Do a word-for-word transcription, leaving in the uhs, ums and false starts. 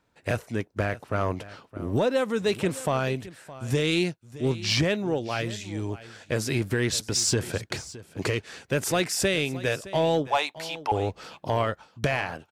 ethnic background, whatever they can find, they will generalize you as a very specific. Okay? That's like saying that all white people are bad.